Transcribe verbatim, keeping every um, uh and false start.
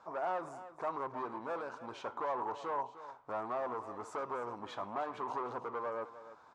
ואז קם רבי אלימלך, נשקו על ראשו, ואמר לו, זה בסדר, משמיים שלחו לך את הדבר הזה.